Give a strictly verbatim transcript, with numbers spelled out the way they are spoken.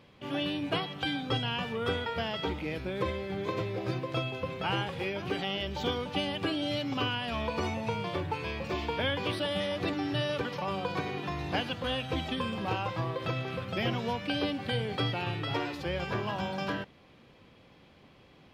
Dream that you and I were back together. I held your hand so gently in my own. Heard you say we'd never part as I pressed you to my heart. Then I woke in tears to find myself alone.